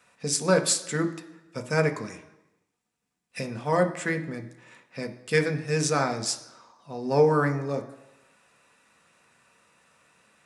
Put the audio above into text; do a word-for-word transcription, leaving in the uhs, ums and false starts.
His lips drooped pathetically, and hard treatment had given his eyes a lowering look.